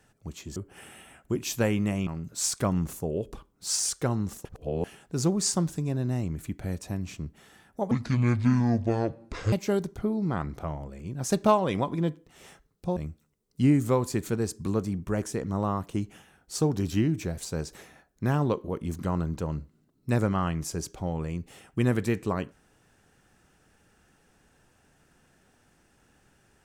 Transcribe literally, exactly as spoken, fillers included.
which is which they name Scunthorpe. Scunthorpe. There's always something in a name if you pay attention. What are we going to do about Pedro the Pool Man, Pauline? I said, Pauline, what are we going to... Pauline, you voted for this bloody Brexit malarkey. So did you, Jeff says. Now look what you've gone and done. Never mind, says Pauline. We never did like...